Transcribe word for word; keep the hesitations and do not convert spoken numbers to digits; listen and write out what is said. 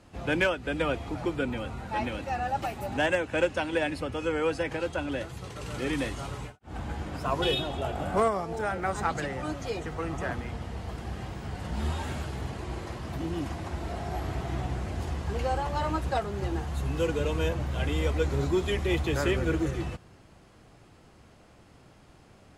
धन्यवाद धन्यवाद खूप खूप धन्यवाद धन्यवाद नाही नाही खरंच चांगलं आहे आणि स्वतःचा व्यवसाय खरंच चांगला आहे व्हेरी नाईस साबळे ना आपलं हो आमचं नाव साबळे चिपळूणचे आम्ही गरम गरमच काढून देणार सुंदर गरम आहे आणि आपलं घरगुती टेस्ट आहे सेम घरगुती